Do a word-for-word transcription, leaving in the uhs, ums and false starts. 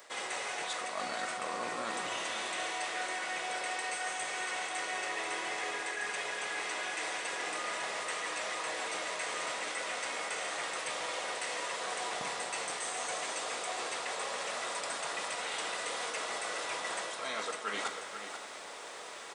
Let's go on there for a little bit. This thing has a pretty, pretty